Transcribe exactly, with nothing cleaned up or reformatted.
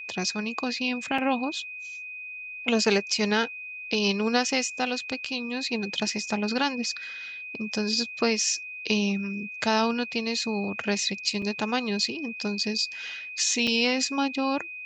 ultrasónicos y infrarrojos, los selecciona en una cesta los pequeños y en otra cesta los grandes. Entonces, pues em, cada uno tiene su restricción de tamaño, ¿sí? Entonces, si es mayor